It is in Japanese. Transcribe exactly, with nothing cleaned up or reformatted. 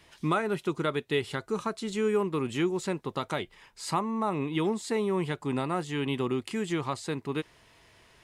前の日と比べてひゃくはちじゅうよんドルじゅうごセント高い さんまんよんせんよんひゃくななじゅうにドルきゅうじゅうはちセントで